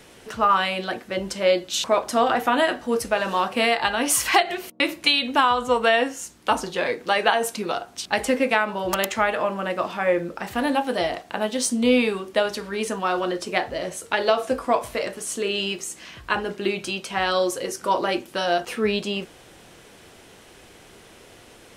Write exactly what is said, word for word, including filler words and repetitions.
Klein like vintage crop top. I found it at Portobello Market and I spent fifteen pounds on this. That's a joke, like that is too much. I took a gamble when I tried it on when I got home. I fell in love with it and I just knew there was a reason why I wanted to get this. I love the crop fit of the sleeves and the blue details. It's got like the three D